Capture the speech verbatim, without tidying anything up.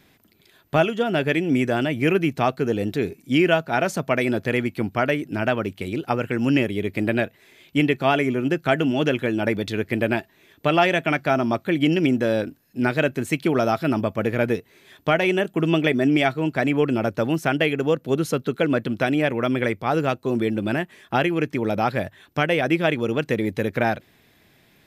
பலுஜா நகரின் மீதான இறுதி தாக்குதல் என்று ஈராக் அரச படையினர் தெரிவிக்கும் படை நடவடிக்கையில் அவர்கள் முன்னேறியிருக்கின்றனர். இன்று காலையிலிருந்து கடும் மோதல்கள் நடைபெற்றிருக்கின்றன. பல்லாயிரக்கணக்கான மக்கள் இன்னும் இந்த நகரத்தில் சிக்கியுள்ளதாக நம்பப்படுகிறது. படையினர் குடும்பங்களை மென்மையாகவும் கனிவோடு நடத்தவும், சண்டையிடுவோர் பொது சொத்துக்கள் மற்றும் தனியார் உடைமைகளை பாதுகாக்கவும் வேண்டும் என அறிவுறுத்தியுள்ளதாக படை அதிகாரி ஒருவர் தெரிவித்திருக்கிறார்.